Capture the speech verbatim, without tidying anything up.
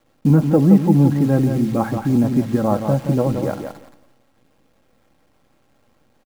نستضيف من خلاله الباحثين في الدراسات العليا.